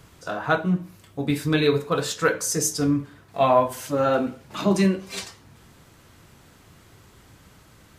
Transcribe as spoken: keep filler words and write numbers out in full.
uh, Hutton will be familiar with quite a strict system of um, holding